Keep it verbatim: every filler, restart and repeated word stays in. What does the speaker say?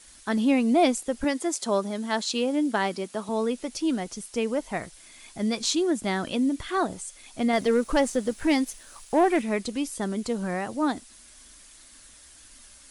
On hearing this, the princess told him how she had invited the holy Fatima to stay with her, and that she was now in the palace, and at the request of the prince ordered her to be summoned to her at once.